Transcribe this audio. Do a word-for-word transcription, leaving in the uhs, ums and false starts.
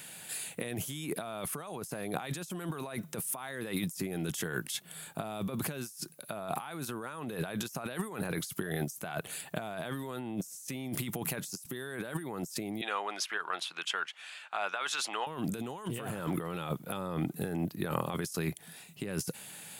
And he, uh, Pharrell was saying, I just remember like the fire that you'd see in the church. Uh, but because uh, I was around it, I just thought everyone had experienced that. Uh, everyone's seen people catch the Spirit. Everyone's seen, you know, when the Spirit runs through the church. Uh, that was just norm, the norm yeah. for him growing up. Um, and, you know, obviously he has